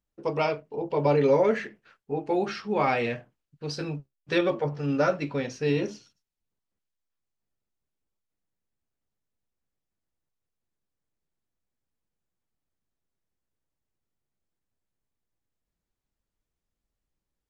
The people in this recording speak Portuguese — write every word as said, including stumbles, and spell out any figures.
para ou para Bariloche ou para Ushuaia. Você não teve a oportunidade de conhecer esse?